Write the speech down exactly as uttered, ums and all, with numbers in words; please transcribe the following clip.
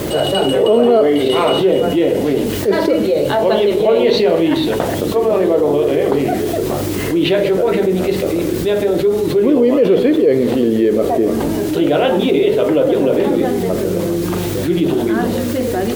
Non, ah, vieni, vieni, quindi. Ogni, ogni service, comme on arrive à l'horaire, oui. Oui, je, je crois que j'avais dit qu'est-ce que. Mais après, je vous. Oui, oui, mais je sais bien qu'il y est marqué. Trigalanier, ça vous l'a dit, on l'avait vu. Julie Trouille. Ah, je sais pas.